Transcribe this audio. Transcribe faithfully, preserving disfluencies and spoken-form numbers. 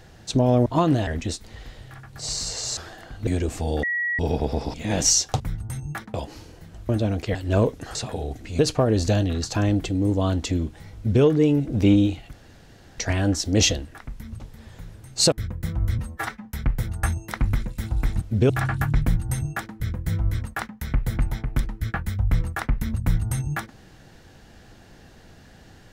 smaller on there. Just so beautiful. Oh, yes. Oh, ones I don't care. Note. So beautiful. This part is done. It is time to move on to building the transmission. So, build.